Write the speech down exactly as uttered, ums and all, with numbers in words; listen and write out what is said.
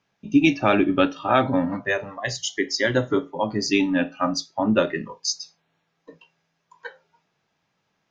Für die digitale Übertragung werden meist speziell dafür vorgesehene Transponder genutzt.